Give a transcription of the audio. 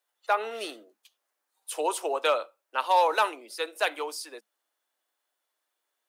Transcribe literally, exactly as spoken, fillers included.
当你挫挫的，然后让女生占优势的，